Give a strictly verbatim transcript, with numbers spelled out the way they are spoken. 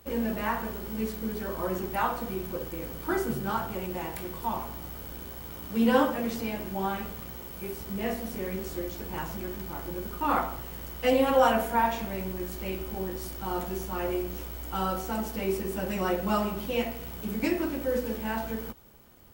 in the back of the police cruiser or is about to be put there. The person's not getting back in the car. We don't understand why it's necessary to search the passenger compartment of the car. And you had a lot of fracturing with state courts uh, deciding. Uh, some states said something like, well, you can't, if you're going to put the person in the passenger